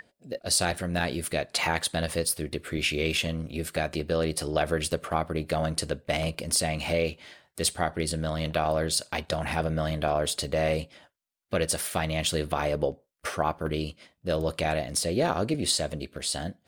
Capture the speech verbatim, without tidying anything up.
Aside from that, you've got tax benefits through depreciation. You've got the ability to leverage the property, going to the bank and saying, hey, this property is a million dollars. I don't have a million dollars today, but it's a financially viable property. They'll look at it and say, yeah, I'll give you seventy percent.